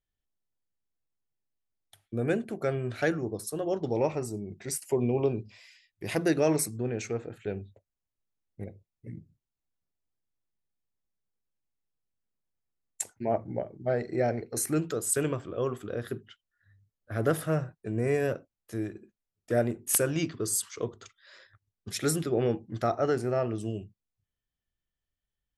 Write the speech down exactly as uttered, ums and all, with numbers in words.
ميمنتو كان حلو، بس انا برضو بلاحظ ان كريستوفر نولان بيحب يجعلص الدنيا شويه في افلامه يعني. ما ما ما يعني اصل انت السينما في الاول وفي الاخر هدفها ان هي ت... يعني تسليك بس مش اكتر. مش لازم تبقى م- متعقده زياده عن اللزوم.